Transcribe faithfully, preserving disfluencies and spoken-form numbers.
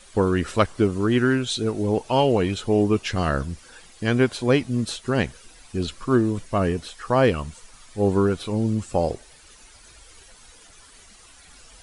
For reflective readers, it will always hold a charm, and its latent strength is proved by its triumph over its own fault.